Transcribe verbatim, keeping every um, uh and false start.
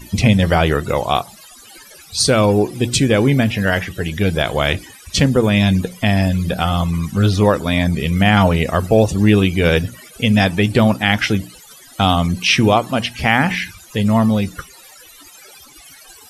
maintain their value or go up. So the two that we mentioned are actually pretty good that way. Timberland and um, Resortland in Maui are both really good in that they don't actually um, chew up much cash. They normally